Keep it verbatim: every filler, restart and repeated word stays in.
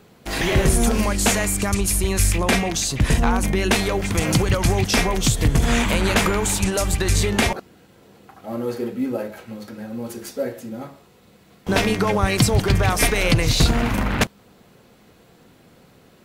Yeah, it's too much sex, got me seeing slow motion. Eyes barely open with a roach roasting. And your girl, she loves the gin. I don't know what it's gonna be like. I don't know, what's gonna, I don't know what to expect, you know? Let me go, I ain't talking about Spanish.